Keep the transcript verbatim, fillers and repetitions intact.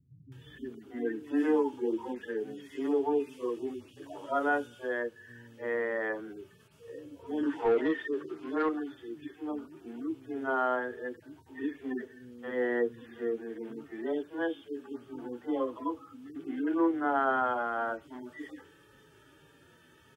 συντηρητήριο, εκλογικό σύλλογο, Κοχάλας, όλοι οι φορείς επιμένουν να συζητήσουν από την κοινού και να δείχνουν τις δημοκρατίες μας και την δημοκρατία εδώ προκειμένου να συνεχίσει